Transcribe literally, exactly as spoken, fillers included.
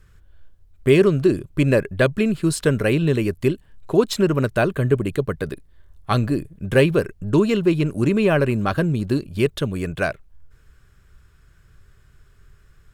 பேருந்து பின்னர் Dublin Houston ரயில் நிலையத்தில் கோச் நிறுவனத்தால் கண்டுபிடிக்கப்பட்டது, அங்கு டிரைவர் டூயல்வேயின் உரிமையாளரின் மகன் மீது ஏற்ற முயன்றார்.